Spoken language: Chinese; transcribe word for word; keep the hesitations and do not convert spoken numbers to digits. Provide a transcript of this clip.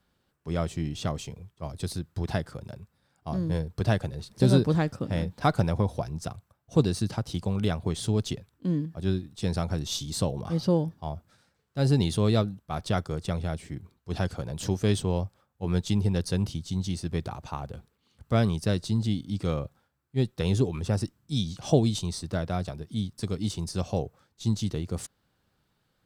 不要去孝训哦，就是不太可能啊、嗯嗯，不太可能，就是不太可能，欸、它可能会缓涨，或者是它提供量会缩减，嗯啊，就是建商开始惜售嘛，没错，哦，但是你说要把价格降下去，不太可能，除非说我们今天的整体经济是被打趴的，不然你在经济一个，因为等于是我们现在是疫后疫情时代，大家讲的疫这个疫情之后经济的一个